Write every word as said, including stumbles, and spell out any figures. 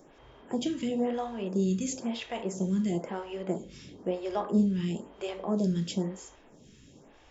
I joined very very long already. This cashback is the one that I tell you that when you log in right they have all the merchants